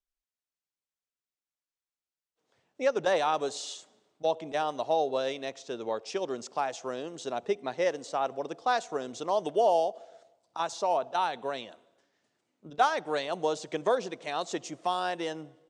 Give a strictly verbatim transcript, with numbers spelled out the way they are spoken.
The other day I was walking down the hallway next to our children's classrooms, and I peeked my head inside of one of the classrooms, and on the wall I saw a diagram. The diagram was the conversion accounts that you find in